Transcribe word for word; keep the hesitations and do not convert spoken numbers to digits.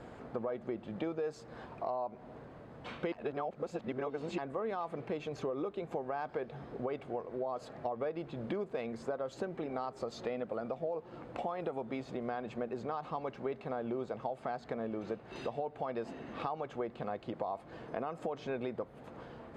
the right way to do this. Um, And very often patients who are looking for rapid weight loss are ready to do things that are simply not sustainable. And the whole point of obesity management is not how much weight can I lose and how fast can I lose it. The whole point is how much weight can I keep off. And unfortunately, the